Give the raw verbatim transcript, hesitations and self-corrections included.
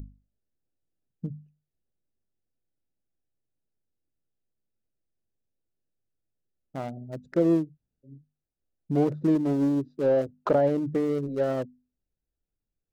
हाँ, आजकल mostly movies crime पे या